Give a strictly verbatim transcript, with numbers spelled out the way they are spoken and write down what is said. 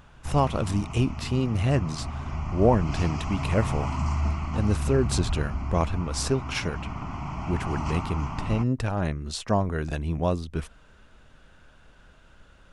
thought of the eighteen heads warned him to be careful, and the third sister brought him a silk shirt, which would make him ten times stronger than he was before.